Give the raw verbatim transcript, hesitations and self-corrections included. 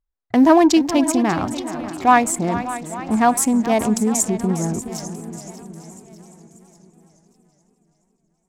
And then when Jake takes him out, dries him, and helps him get into his sleeping robes.